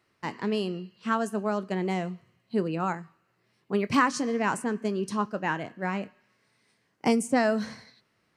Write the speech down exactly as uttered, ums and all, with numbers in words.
I mean, how is the world going to know who we are? When you're passionate about something, you talk about it, right? And so